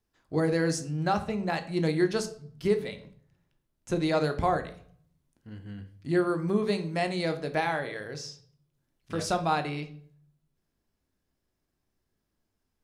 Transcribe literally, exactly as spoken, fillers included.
where there's nothing that, you know, you're just giving to the other party. Mm-hmm. You're removing many of the barriers for yep. somebody